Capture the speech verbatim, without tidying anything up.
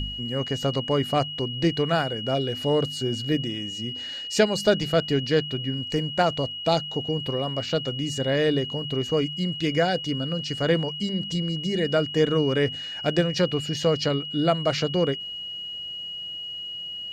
che è stato poi fatto detonare dalle forze svedesi, siamo stati fatti oggetto di un tentato attacco contro l'ambasciata di Israele, contro i suoi impiegati, ma non ci faremo intimidire dal terrore, ha denunciato sui social l'ambasciatore